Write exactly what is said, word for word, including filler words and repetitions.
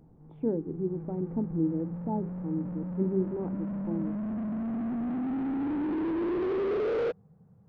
sure that he will find company there besides Thomas, and he was not disappointed.